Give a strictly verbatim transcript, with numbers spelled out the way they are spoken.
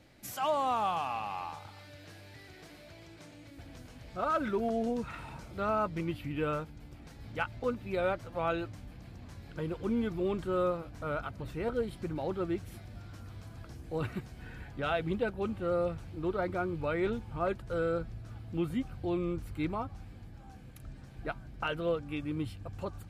So. Hallo, da bin ich wieder. Ja, und wie ihr hört, mal eine ungewohnte äh, Atmosphäre. Ich bin im Auto unterwegs. Und ja, im Hintergrund äh, Noteingang, weil halt äh, Musik und GEMA. Ja, also geht nämlich Pod